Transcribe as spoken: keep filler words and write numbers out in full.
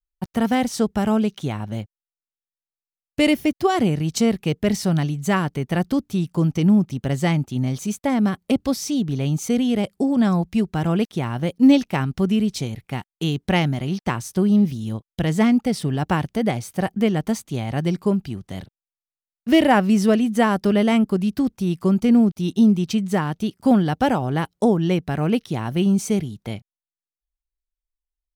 attraverso parole chiave. Per effettuare ricerche personalizzate tra tutti i contenuti presenti nel sistema è possibile inserire una o più parole chiave nel campo di ricerca e premere il tasto Invio, presente sulla parte destra della tastiera del computer. Verrà visualizzato l'elenco di tutti i contenuti indicizzati con la parola o le parole chiave inserite.